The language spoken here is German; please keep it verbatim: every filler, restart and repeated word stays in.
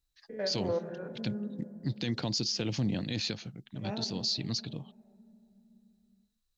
So, mit dem, mit dem kannst du jetzt telefonieren. Ist ja verrückt, ne? Wer hätte Ja, sowas jemals gedacht?